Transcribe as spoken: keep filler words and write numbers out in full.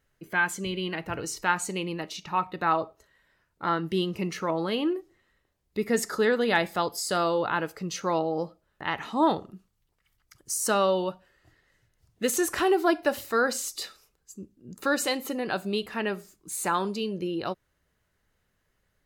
fascinating. I thought it was fascinating that she talked about um, being controlling, because clearly I felt so out of control at home. So this is kind of like the first, first incident of me kind of sounding the